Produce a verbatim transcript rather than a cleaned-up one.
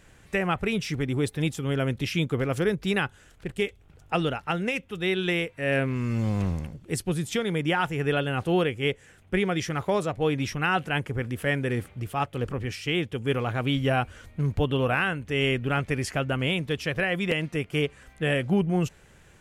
tema principe di questo inizio duemilaventicinque per la Fiorentina, perché allora, al netto delle ehm, esposizioni mediatiche dell'allenatore che prima dice una cosa, poi dice un'altra, anche per difendere di fatto le proprie scelte, ovvero la caviglia un po' dolorante durante il riscaldamento, eccetera, è evidente che eh, Gudmundsson